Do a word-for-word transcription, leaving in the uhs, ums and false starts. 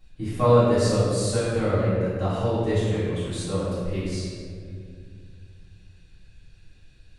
He followed this up so thoroughly that the whole district was restored to peace.